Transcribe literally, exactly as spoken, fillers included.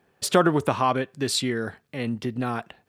Started with The Hobbit this year and did not